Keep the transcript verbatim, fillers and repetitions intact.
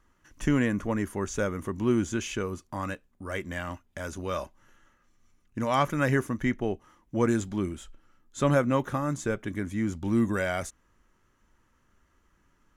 Tune in twenty-four seven for blues. This show's on it right now as well. You know, often I hear from people, what is blues? Some have no concept and confuse bluegrass